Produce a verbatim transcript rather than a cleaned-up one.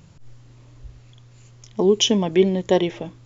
лучшие мобильные тарифы